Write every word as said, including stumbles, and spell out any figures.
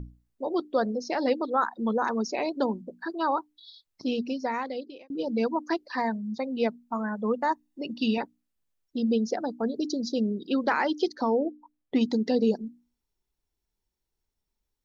mỗi một tuần nó sẽ lấy một loại một loại một sẽ đổi khác nhau á. Thì cái giá đấy thì em nghĩ là nếu mà khách hàng doanh nghiệp hoặc là đối tác định kỳ á thì mình sẽ phải có những cái chương trình ưu đãi chiết khấu tùy từng thời điểm.